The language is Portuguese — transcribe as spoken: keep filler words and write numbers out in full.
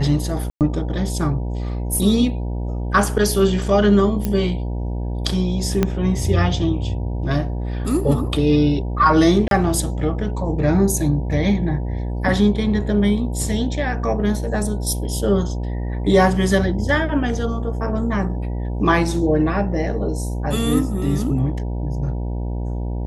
A gente sofre muita pressão. Sim. E as pessoas de fora não veem que isso influencia a gente, né? Uhum. Porque além da nossa própria cobrança interna, a gente ainda também sente a cobrança das outras pessoas. E às vezes ela diz, ah, mas eu não tô falando nada. Mas o olhar delas, às uhum. vezes, diz muita coisa.